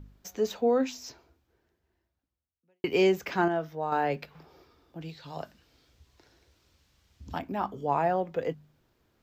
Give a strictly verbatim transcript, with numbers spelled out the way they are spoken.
this horse. It is kind of like, what do you call it? Like not wild, but it